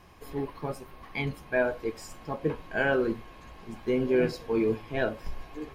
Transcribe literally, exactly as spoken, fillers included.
The full course of antibiotics stopped early is dangerous for your health.